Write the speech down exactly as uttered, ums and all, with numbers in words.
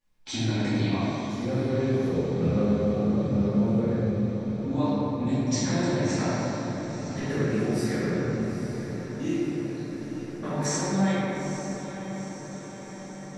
金額的には。いや、それこそなな、なな、ななまんぐらいだと思う。うわ、めっちゃ買うじゃないですか。え、でも日本好きやからよ。え、あ、僕そんなない。